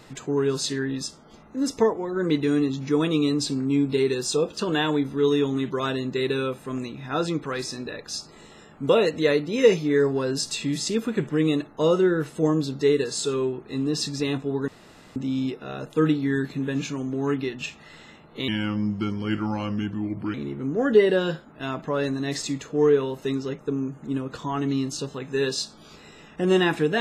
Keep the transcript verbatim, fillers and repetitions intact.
tutorial series. In this part, what we're going to be doing is joining in some new data. So up until now, we've really only brought in data from the housing price index. But the idea here was to see if we could bring in other forms of data. So in this example, we're going to the uh, thirty year conventional mortgage. And then later on, maybe we'll bring in even more data, uh, probably in the next tutorial, things like the you know economy and stuff like this. And then after that,